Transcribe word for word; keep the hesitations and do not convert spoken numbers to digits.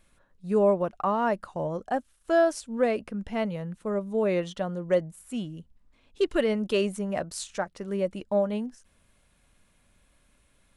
You're what I call a first-rate companion for a voyage down the Red Sea," he put in, gazing abstractedly at the awnings.